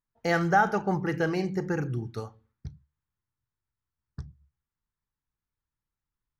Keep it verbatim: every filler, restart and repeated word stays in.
È andato completamente perduto.